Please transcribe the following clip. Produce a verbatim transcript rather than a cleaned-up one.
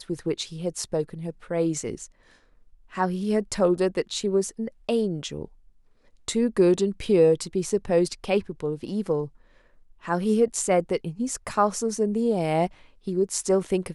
with which he had spoken her praises, how he had told her that she was an angel, too good and pure to be supposed capable of evil, how he had said that in his castles in the air he would still think of